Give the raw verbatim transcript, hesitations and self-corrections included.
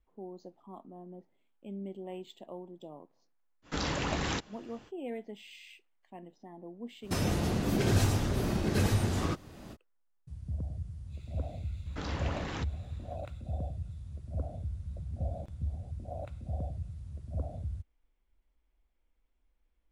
cause of heart murmurs in middle-aged to older dogs. What you'll hear is a shh kind of sound, a whooshing sound.